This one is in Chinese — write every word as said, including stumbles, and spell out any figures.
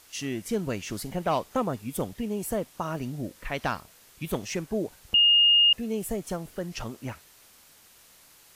是建委首先看到大马羽总队内赛八零五开打，羽总宣布队内赛将分成两。